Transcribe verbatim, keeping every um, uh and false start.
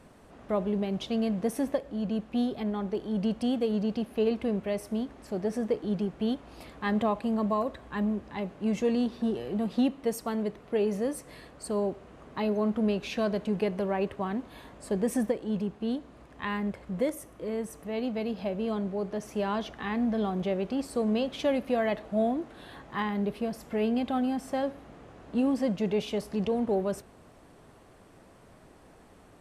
probably mentioning it. This is the E D P and not the E D T. The E D T failed to impress me, so this is the E D P I'm talking about. I'm I usually he, you know heap this one with praises, so I want to make sure that you get the right one. So this is the E D P, and this is very very heavy on both the sillage and the longevity. So make sure if you are at home and if you are spraying it on yourself, use it judiciously, don't overspray.